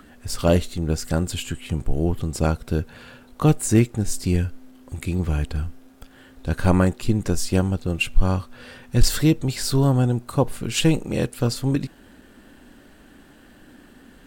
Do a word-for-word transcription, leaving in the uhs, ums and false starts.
Es reichte ihm das ganze Stückchen Brot und sagte, »Gott segne es dir«, und ging weiter. Da kam ein Kind, das jammerte und sprach, »Es friert mich so an meinem Kopf, schenk mir etwas, womit ich